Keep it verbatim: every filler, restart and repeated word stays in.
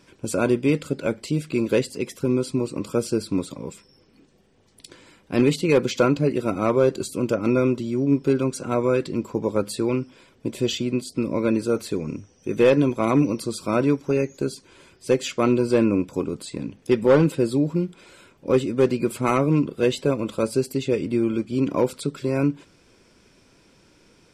Das A D B tritt aktiv gegen Rechtsextremismus und Rassismus auf. Ein wichtiger Bestandteil ihrer Arbeit ist unter anderem die Jugendbildungsarbeit in Kooperation mit verschiedensten Organisationen. Wir werden im Rahmen unseres Radioprojektes sechs spannende Sendungen produzieren. Wir wollen versuchen, euch über die Gefahren rechter und rassistischer Ideologien aufzuklären